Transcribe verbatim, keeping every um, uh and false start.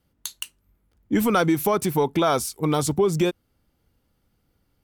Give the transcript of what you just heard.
If una be forty for class, una suppose get